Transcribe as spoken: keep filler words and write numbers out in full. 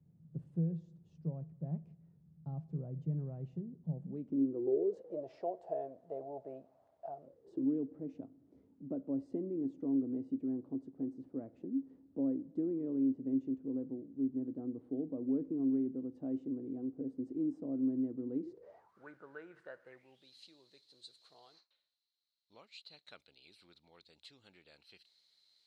the first strike back after a generation of weakening the laws. In the short term, there will be um, some real pressure. But by sending a stronger message around consequences for action, by doing early intervention to a level we've never done before, by working on rehabilitation when a young person's inside and when they're released, we believe that there will be fewer victims of crime. Large tech companies with more than two hundred fifty